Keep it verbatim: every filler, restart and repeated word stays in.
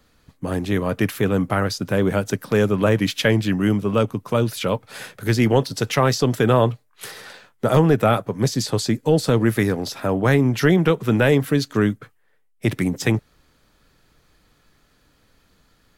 Mind you, I did feel embarrassed the day we had to clear the ladies' changing room of the local clothes shop because he wanted to try something on. Not only that, but Missus Hussey also reveals how Wayne dreamed up the name for his group. He'd been tinkering